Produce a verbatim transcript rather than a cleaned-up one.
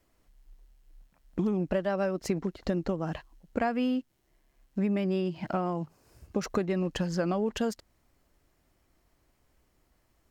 predávajúci buď ten tovar opraví, vymení poškodenú časť za novú časť,